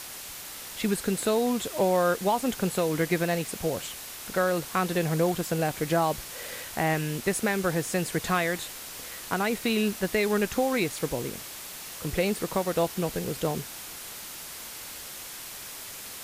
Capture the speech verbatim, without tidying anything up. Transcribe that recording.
She was consoled or wasn't consoled or given any support. The girl handed in her notice and left her job. Um, this member has since retired, and I feel that they were notorious for bullying. Complaints were covered up, nothing was done.